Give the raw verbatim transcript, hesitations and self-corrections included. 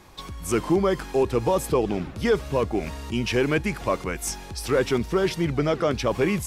Ձգում եք, օդը բաց թողնում և փակում, ինչեր մետիկ փակվեց։ Stretch and Fresh-ն իր բնական չափերից